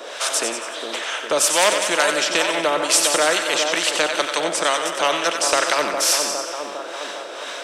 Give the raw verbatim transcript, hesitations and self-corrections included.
Das Wort für eine Stellungnahme ist frei. Es spricht Herr Kantonsrat Tanner Sargans.